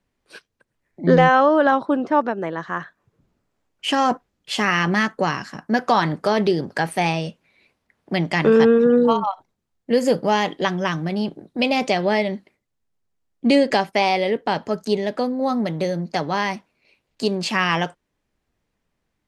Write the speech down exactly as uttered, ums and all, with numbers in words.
อืมแล้วแล้วคุณชอบแบบไหนล่ะคะชอบชามากกว่าค่ะเมื่อก่อนก็ดื่มกาแฟเหมือนกันอืค่ะก็มรู้สึกว่าหลังๆมานี้ไม่แน่ใจว่าดื้อกาแฟแล้วหรือเปล่าพอกินแล้วก็ง่วงเหมือนเดิมแต่ว่ากินชาแล้ว